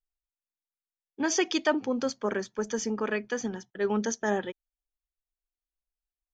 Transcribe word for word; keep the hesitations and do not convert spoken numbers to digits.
No se quitan puntos por respuestas incorrectas en las preguntas para rellenar.